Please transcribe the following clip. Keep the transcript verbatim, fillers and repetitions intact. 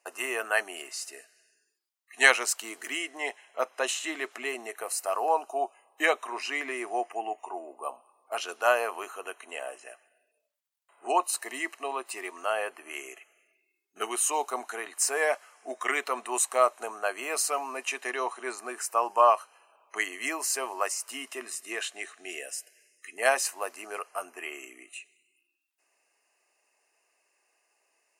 Злодея на месте. Княжеские гридни оттащили пленника в сторонку и окружили его полукругом, ожидая выхода князя. Вот скрипнула теремная дверь. На высоком крыльце, укрытом двускатным навесом на четырех резных столбах, появился властитель здешних мест, князь Владимир Андреевич.